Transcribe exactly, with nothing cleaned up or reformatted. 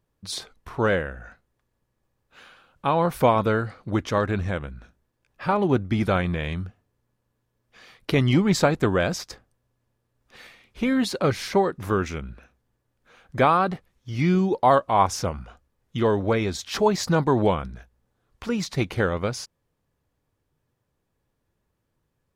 Prayer. Our Father, which art in heaven, hallowed be thy name. Can you recite the rest? Here's a short version. God, you are awesome. Your way is choice number one. Please take care of us.